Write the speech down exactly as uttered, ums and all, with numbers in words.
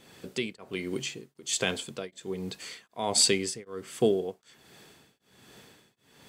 D W, which which stands for data wind R C zero four.